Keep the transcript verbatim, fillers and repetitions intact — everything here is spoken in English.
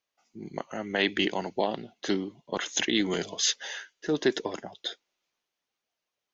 Maybe on one, two, or three wheels, tilted or not.